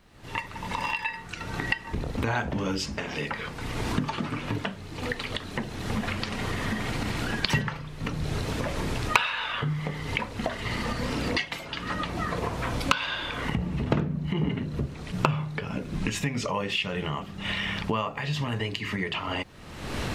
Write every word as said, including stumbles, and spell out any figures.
That was epic. Oh God, this thing's always shutting off. Well, I just want to thank you for your time.